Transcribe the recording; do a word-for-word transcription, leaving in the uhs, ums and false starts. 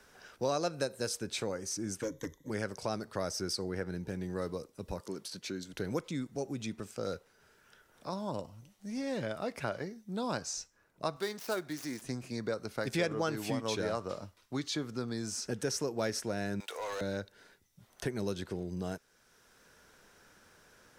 Well, I love that that's the choice, is that the, we have a climate crisis or we have an impending robot apocalypse to choose between. What do you? What would you prefer? Oh, yeah, okay, nice. I've been so busy thinking about the fact if you that had one, future, one or the other. Which of them is... A desolate wasteland or a technological night?